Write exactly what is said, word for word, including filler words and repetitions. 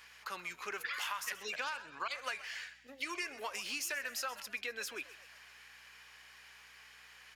outcome you could have possibly gotten, right? Like, you didn't want, he said it himself to begin this week.